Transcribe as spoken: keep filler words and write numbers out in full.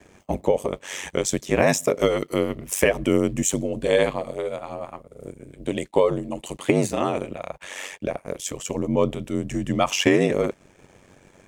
encore euh, ce qui reste, euh, euh, faire de, du secondaire euh, à, de l'école une entreprise, hein, la, la, sur, sur le mode de, du, du marché, euh,